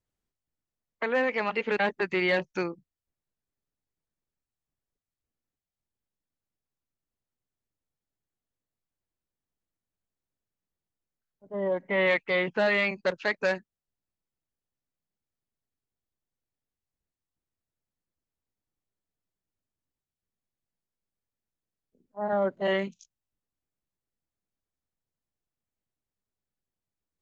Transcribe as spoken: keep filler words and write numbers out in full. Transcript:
¿Cuál es el que más disfrutaste, dirías tú? Ok, ok, ok, está bien, perfecto. Ah, ok.